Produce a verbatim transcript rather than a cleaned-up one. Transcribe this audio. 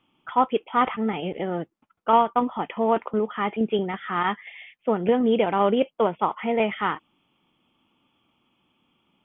ข้อผิดพลาดทางไหนเอ่อก็ต้องขอโทษคุณลูกค้าจริงๆนะคะส่วนเรื่องนี้เดี๋ยวเรารีบตรวจสอบให้เลยค่ะ